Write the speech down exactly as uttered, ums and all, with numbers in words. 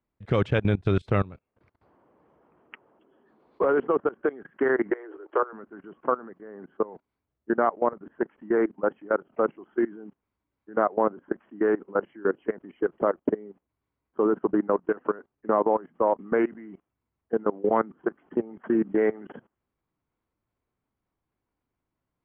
coach heading into this tournament? Well, there's no such thing as scary games in the tournament. They're just tournament games. So you're not one of the sixty-eight unless you had a special season. You're not one of the sixty-eight unless you're a championship-type team. So this will be no different. You know, I've always thought maybe in the one sixteen seed games,